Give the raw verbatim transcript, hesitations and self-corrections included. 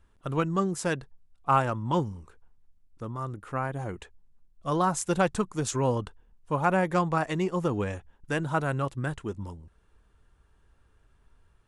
And when Mung said, "I am Mung," the man cried out, "Alas that I took this road, for had I gone by any other way, then had I not met with Mung."